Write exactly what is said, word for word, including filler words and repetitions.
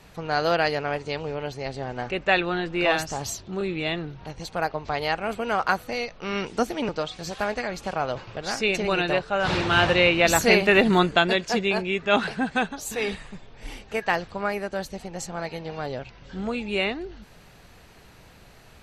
fundadora, Joana Vergé. Muy buenos días, Joana. ¿Qué tal? Buenos días. ¿Cómo estás? Muy bien. Gracias por acompañarnos. Bueno, hace mmm, doce minutos exactamente que habéis cerrado, ¿verdad? Sí, chiringuito. Bueno, he dejado a mi madre y a la sí. gente desmontando el chiringuito. Sí. ¿Qué tal? ¿Cómo ha ido todo este fin de semana aquí en Llucmajor? Muy bien.